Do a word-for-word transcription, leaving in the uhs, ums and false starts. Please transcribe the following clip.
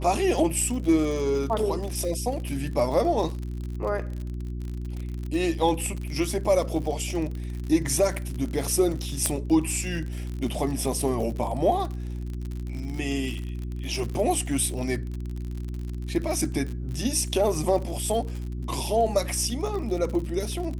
Paris, en dessous de trois mille cinq cents, tu vis pas vraiment. Hein. Ouais. Et en dessous, je sais pas la proportion exacte de personnes qui sont au-dessus de trois mille cinq cents euros par mois, mais je pense que on est, je sais pas, c'est peut-être dix, quinze, vingt pour cent grand maximum de la population.